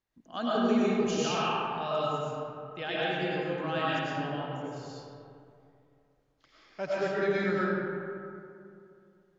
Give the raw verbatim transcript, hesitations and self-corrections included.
unbelievable shot of the idea of O'Brien as an office. That's Rick Newton.